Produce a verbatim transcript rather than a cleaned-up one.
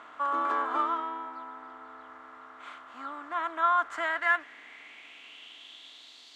Y una noche de